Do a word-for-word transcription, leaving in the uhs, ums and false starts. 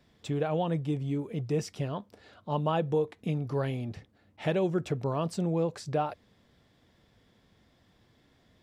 Dude, I want to give you a discount on my book, Ingrained. Head over to bronson wilkes dot com.